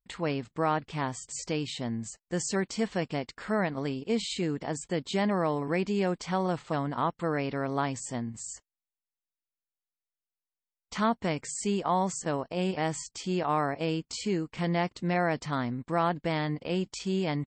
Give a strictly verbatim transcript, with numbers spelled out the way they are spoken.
shortwave broadcast stations. The certificate currently issued is the General Radiotelephone Operator License. Topic see also: A S T R A two Connect Maritime Broadband, A T and